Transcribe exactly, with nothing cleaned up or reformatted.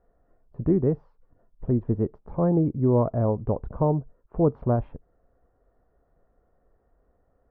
To do this, please visit tinyurl dot com forward slash